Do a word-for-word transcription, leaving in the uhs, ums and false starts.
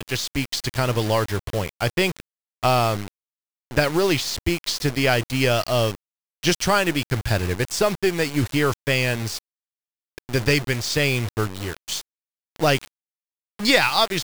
just speaks to kind of a larger point. I think um, that really speaks to the idea of just trying to be competitive. It's something that you hear fans that they've been saying for years. Like, yeah, obviously